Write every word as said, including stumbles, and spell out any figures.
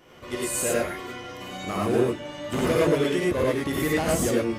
Isser. Namun juga memiliki produktivitas yang